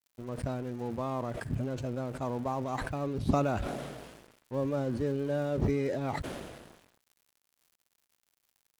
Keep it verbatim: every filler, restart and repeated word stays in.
المكان المبارك نتذاكر بعض أحكام الصلاة، وما زلنا في أحكام